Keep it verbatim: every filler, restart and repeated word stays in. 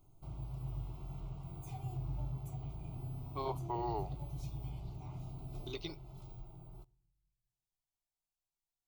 ओहो। लेकिन